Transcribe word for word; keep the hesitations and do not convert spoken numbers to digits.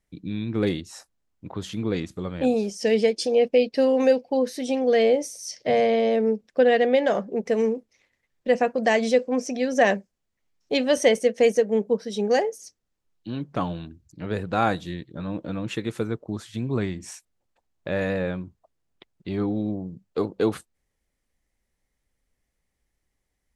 em inglês. Um curso de inglês, pelo menos. Isso, eu já tinha feito o meu curso de inglês, é, quando eu era menor. Então, para a faculdade já consegui usar. E você, você fez algum curso de inglês? Então, na verdade, eu não, eu não cheguei a fazer curso de inglês. É, eu, eu, eu